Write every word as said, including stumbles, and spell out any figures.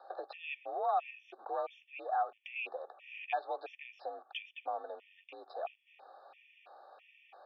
The table was grossly outdated, as we'll discuss in just a moment in detail.